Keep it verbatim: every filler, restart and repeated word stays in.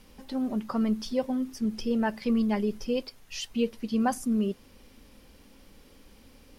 Berichterstattung und Kommentierung zum Thema Kriminalität spielt für die Massenmedien